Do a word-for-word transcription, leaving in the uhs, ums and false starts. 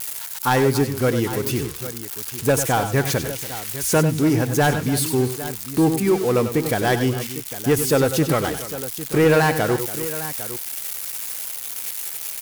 आयोजित गरिएको थियो, जसका अध्यक्षले सन् दुई हजार बीस को टोकियो ओलम्पिकका लागि यस चलचित्रलाई प्रेरणाका रूपमा